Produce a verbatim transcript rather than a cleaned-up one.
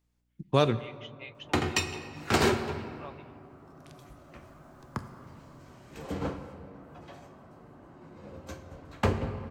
Claro. É a questão de por ali.